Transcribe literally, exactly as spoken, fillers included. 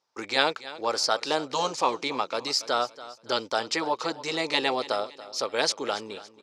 भुरग्यांक वर्सांतल्यान दोन फावटीं म्हाका दिसता दंतांचें वखद दिलें गेलें वता सगळ्या स्कुलांनी.